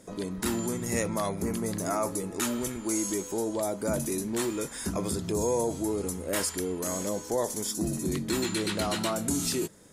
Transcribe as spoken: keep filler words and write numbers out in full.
Been doing, had my women out and oohing way before I got this moolah. I was a dog with them, ask around. I'm far from school, but doing now my new chick.